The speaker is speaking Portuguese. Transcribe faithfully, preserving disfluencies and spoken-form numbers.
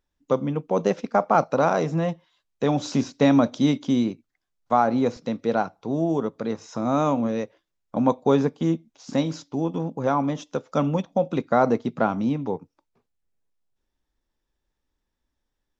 para mim não poder ficar para trás, né? Tem um sistema aqui que varia as temperatura, pressão, é, é uma coisa que sem estudo realmente está ficando muito complicado aqui para mim, pô.